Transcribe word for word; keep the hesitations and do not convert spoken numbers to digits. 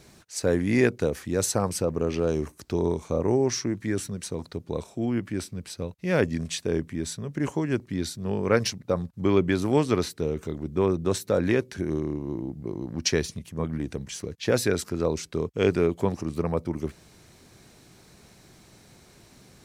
советов. Я сам соображаю, кто хорошую пьесу написал, кто плохую пьесу написал. Я один читаю пьесы. Ну, приходят пьесы. Ну, раньше там было без возраста, как бы до, до ста лет э, участники могли там прислать. Сейчас я сказал, что это конкурс драматургов.